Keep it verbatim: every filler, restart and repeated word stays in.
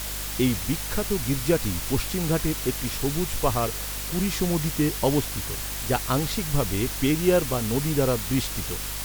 এই বিখ্যাত গির্জাটি পশ্চিমঘাটের একটি সবুজ পাহাড় কুরিসুমুদিতে অবস্থিত, যা আংশিকভাবে পেরিয়ার বা নদী দ্বারা বেষ্টিত।